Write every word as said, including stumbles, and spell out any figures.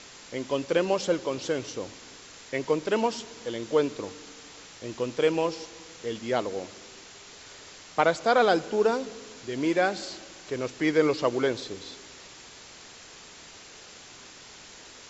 encontremos el consenso, encontremos el encuentro, encontremos el diálogo, para estar a la altura de miras que nos piden los abulenses.